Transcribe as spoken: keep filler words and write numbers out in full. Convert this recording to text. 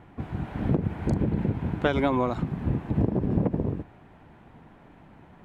पहलगाम वाला।